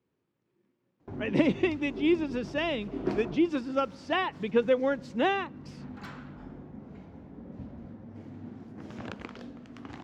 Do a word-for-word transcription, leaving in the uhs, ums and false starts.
Right? They think that Jesus is saying that Jesus is upset because there weren't snacks.